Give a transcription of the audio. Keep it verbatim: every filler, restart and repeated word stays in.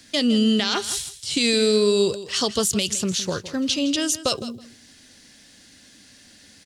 enough to help us make some short-term changes, but